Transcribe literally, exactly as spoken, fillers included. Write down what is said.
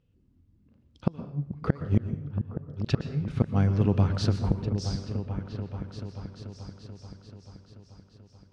Hello, Craig here. Today for my little box of quartz.